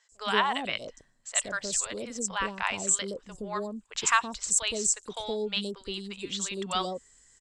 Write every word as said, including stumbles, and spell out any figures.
Glad of it, said Perceval, his black eyes lit with a warmth which half displaced the cold make-believe that usually dwelt